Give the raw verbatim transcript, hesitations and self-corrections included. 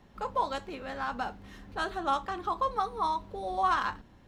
ก็ปกติเวลาแบบเราทะเลาะกันเขาก็มาง้อกูอ่ะ